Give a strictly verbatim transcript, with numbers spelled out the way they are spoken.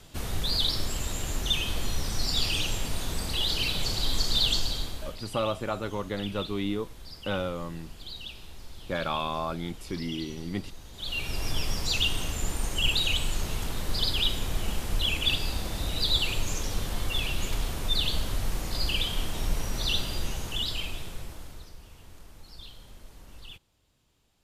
C'è stata la serata che ho organizzato io, ehm, che era all'inizio di venti...